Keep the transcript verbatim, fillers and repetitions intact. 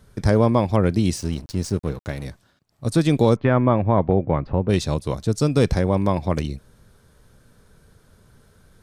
台湾漫画的历史引进是否有概念？而最近国家漫画博物馆筹备小组啊，就针对台湾漫画的引